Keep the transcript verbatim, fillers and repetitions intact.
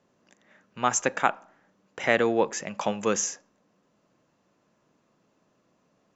Mastercard Pedal Works and Converse